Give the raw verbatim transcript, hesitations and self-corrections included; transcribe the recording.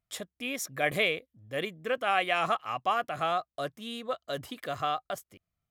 छत्तीसगढ़े दरिद्रतायाः आपातः अतीव अधिकः अस्ति।